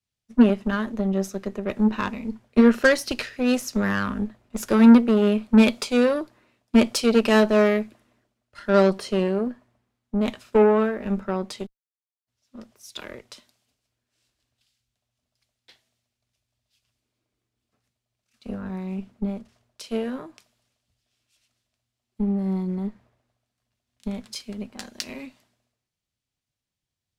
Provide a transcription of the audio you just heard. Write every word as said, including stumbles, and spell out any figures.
If not, then just look at the written pattern. Your first decrease round is going to be knit two, knit two together, purl two, knit four, and purl two. So let's start. Do our knit two, and then knit two together,